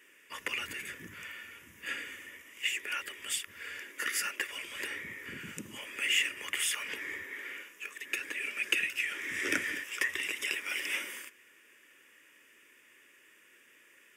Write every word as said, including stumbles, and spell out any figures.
Hopaladık. Hiçbir adımımız kırk santim olmadı. on beş yirmi otuz santim. Çok dikkatli yürümek gerekiyor. Çok tehlikeli bölge.